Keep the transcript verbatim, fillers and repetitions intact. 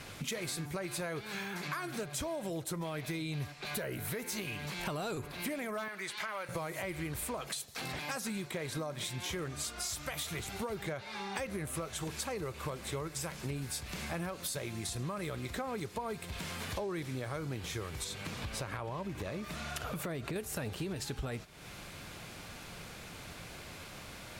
Jason Plato, and the Torval to my Dean, Dave Vitti. Hello. Fueling Around is powered by Adrian Flux. As the U K's largest insurance specialist broker, Adrian Flux will tailor a quote to your exact needs and help save you some money on your car, your bike, or even your home insurance. So how are we, Dave? Very good, thank you, Mister Plato.